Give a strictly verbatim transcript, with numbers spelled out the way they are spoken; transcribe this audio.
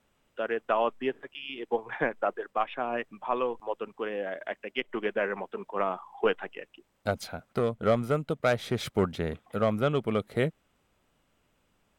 তাদের দাওয়াত দিয়ে থাকি এবং তাদের বাসায় ভালো মতন করে একটা গেট টুগেদারের মতন করা হয়ে থাকে আর কি। আচ্ছা, তো রমজান তো প্রায় শেষ পর্যায়ে, রমজান উপলক্ষে